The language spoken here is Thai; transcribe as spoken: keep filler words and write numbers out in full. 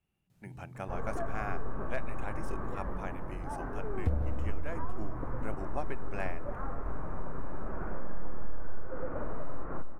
หนึ่งพันเก้าร้อยเก้าสิบห้า และในท้ายที่สุดครับภายในปี สองพันหนึ่ง Intel ได้ถูกระบุว่าเป็นแบรนด์